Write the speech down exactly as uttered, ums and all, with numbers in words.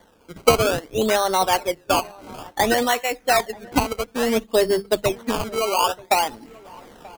photo and email and all that good stuff. And then, like I said, this is kind of a thing with quizzes, but they can be a lot of fun.